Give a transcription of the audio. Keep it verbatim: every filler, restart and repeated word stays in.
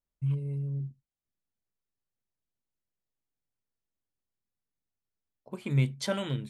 えー、コーヒーめっちゃ飲むん